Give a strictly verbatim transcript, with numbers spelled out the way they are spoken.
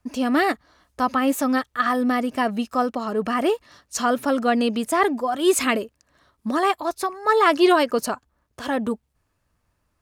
पाठ्यमा तपाईँसँग आलमारीका विकल्पहरूबारे छलफल गर्ने विचार गरिछाडेँ। मलाई अचम्म लागिरहेको छ तर ढुक्क